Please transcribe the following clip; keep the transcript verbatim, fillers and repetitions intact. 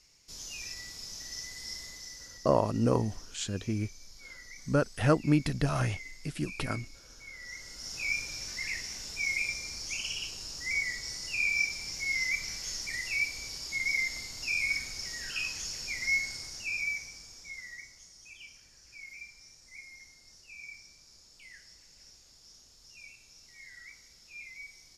"Ah, no," said he, "but help me to die, if you can."